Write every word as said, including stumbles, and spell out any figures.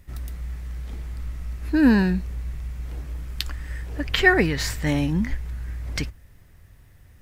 Hmm. A curious thing.